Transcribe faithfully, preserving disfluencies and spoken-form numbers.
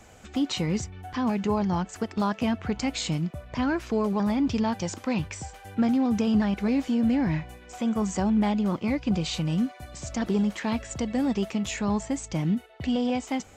Features: power door locks with lockout protection, power four-wheel anti-lock disc brakes, manual day-night rear-view mirror, single-zone manual air conditioning, StabiliTrak stability control system, P A S S